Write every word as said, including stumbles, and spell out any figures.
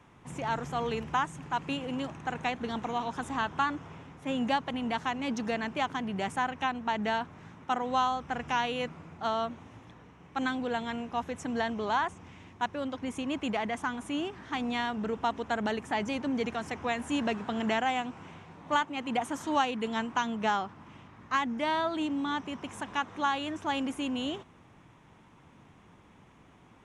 Si arus lalu lintas, tapi ini terkait dengan protokol kesehatan, sehingga penindakannya juga nanti akan didasarkan pada perwal terkait uh, penanggulangan covid sembilan belas. Tapi untuk di sini tidak ada sanksi, hanya berupa putar balik saja. Itu menjadi konsekuensi bagi pengendara yang platnya tidak sesuai dengan tanggal. Ada lima titik sekat lain selain di sini.